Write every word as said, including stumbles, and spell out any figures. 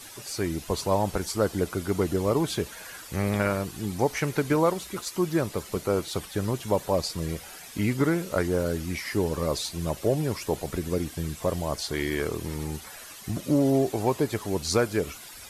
И, по словам председателя ка гэ бэ Беларуси, в общем-то, белорусских студентов пытаются втянуть в опасные игры. А я еще раз напомню, что по предварительной информации у вот этих вот задержек